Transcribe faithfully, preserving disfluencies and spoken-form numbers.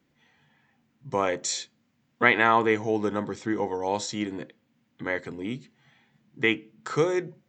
But right now they hold the number three overall seed in the American League. They could